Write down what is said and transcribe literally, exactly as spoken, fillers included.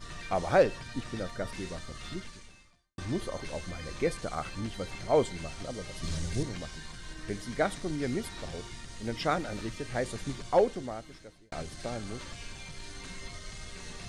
Aber halt, ich bin als Gastgeber verpflichtet. Ich muss auch auf meine Gäste achten, nicht was sie draußen machen, aber was sie in meiner Wohnung machen. Wenn ein Gast von mir Mist baut und einen Schaden anrichtet, heißt das nicht automatisch, dass er alles zahlen muss.